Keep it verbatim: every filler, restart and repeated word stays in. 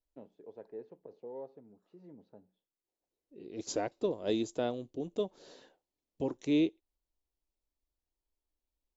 No, sí, o sea que eso pasó hace muchísimos años. Exacto, ahí está un punto. Porque